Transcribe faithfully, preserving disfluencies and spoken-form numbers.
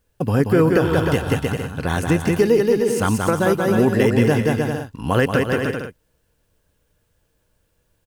भएको एउटा राजनीतिज्ञले साम्प्रदायिक मोड ल्याइदिँदा मलाई त